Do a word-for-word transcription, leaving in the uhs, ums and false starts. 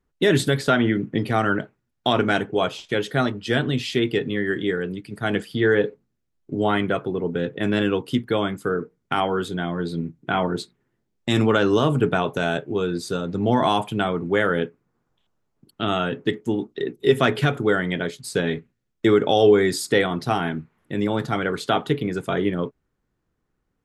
Yeah, just next time you encounter an automatic watch, you gotta just kind of like gently shake it near your ear, and you can kind of hear it wind up a little bit, and then it'll keep going for hours and hours and hours. And what I loved about that was uh, the more often I would wear it, uh, the, if I kept wearing it, I should say, it would always stay on time. And the only time it ever stopped ticking is if I, you know,